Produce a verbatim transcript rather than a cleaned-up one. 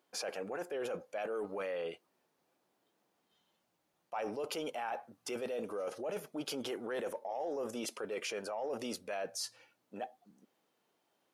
a second, what if there's a better way by looking at dividend growth? What if we can get rid of all of these predictions, all of these bets,